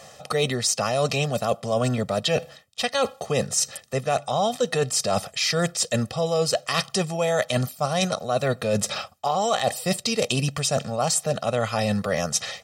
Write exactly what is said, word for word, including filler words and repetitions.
Upgrade your style game without blowing your budget? Check out Quince. They've got all the good stuff, shirts and polos, activewear, and fine leather goods, all at fifty to eighty percent less than other high-end brands.